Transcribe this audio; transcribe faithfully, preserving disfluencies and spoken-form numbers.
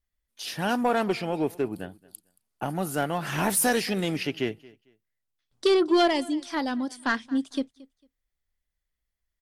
چند بارم به شما گفته بودم، اما زنا حرف سرشون نمیشه که. گرگوار از این کلمات فهمید که